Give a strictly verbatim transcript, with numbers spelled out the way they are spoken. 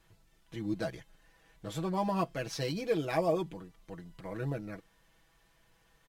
tributaria. Nosotros vamos a perseguir el lavado por, por el problema